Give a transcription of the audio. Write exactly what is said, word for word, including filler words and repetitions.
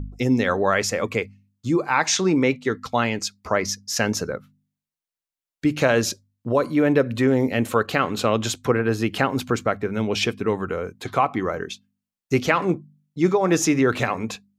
in there where I say, okay, you actually make your clients price sensitive. Because what you end up doing, and for accountants, I'll just put it as the accountant's perspective, and then we'll shift it over to, to copywriters. The accountant, you go in to see your accountant,